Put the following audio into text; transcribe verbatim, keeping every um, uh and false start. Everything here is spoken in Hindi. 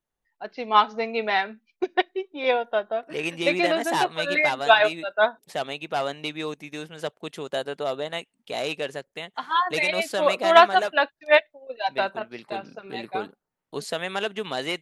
अच्छी मार्क्स देंगी मैम। ये होता था, लेकिन ये भी था लेकिन ना, उस दिन तो समय की फुल्ली एंजॉय पाबंदी भी होता था। समय की पाबंदी भी होती थी, उसमें सब कुछ होता था, तो अब है ना क्या ही कर सकते हैं। हाँ लेकिन नहीं, उस थो, समय का है ना थोड़ा सा मतलब फ्लक्चुएट हो जाता था बिल्कुल बिल्कुल उसका समय का। बिल्कुल, उस समय मतलब जो मजे